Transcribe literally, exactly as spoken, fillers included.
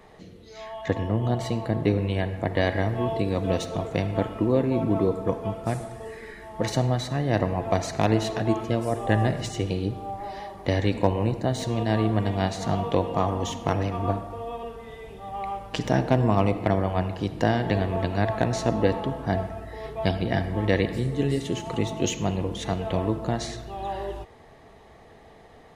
Renungan singkat di Hunian pada Rabu tiga belas November dua ribu dua puluh empat bersama saya Roma Paskalis Aditya Wardana S C I dari Komunitas Seminari Menengah Santo Paulus Palembang. Kita akan mengawali perenungan kita dengan mendengarkan sabda Tuhan yang diambil dari Injil Yesus Kristus menurut Santo Lukas